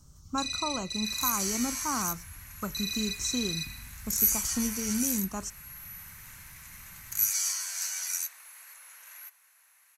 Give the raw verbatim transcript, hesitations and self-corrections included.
Mae'r coleg yn cau am yr haf wedi dydd Llun, felly gallwn ni ddim mynd ar